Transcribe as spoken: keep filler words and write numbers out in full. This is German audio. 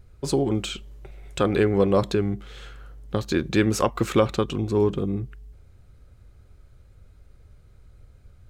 so und dann irgendwann nach dem, nachdem es abgeflacht hat und so, dann